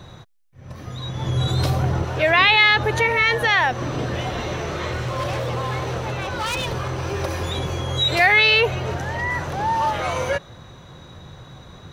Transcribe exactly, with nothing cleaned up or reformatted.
Uriah, put your hands up. Yuri.